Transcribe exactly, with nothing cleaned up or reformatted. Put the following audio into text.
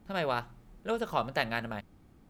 ทำไมวะแล้วจะขอมันแต่งงานทำไม